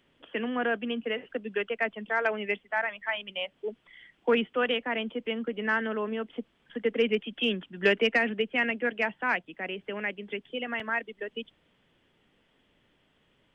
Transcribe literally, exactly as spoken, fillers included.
Se numără, bineînțeles, că Biblioteca Centrală a Universitară Mihai Eminescu, cu o istorie care începe încă din anul o mie opt sute treizeci și cinci, Biblioteca Județeană Gheorghe Asachi, care este una dintre cele mai mari biblioteci